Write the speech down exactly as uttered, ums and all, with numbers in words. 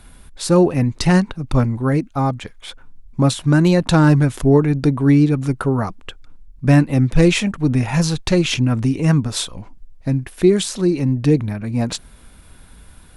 so intent upon great objects, must many a time have thwarted the greed of the corrupt, been impatient with the hesitation of the imbecile, and fiercely indignant against